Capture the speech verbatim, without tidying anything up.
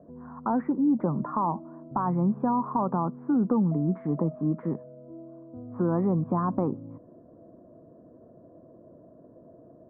而是一整套把人消耗到自动离职的机制，责任加倍。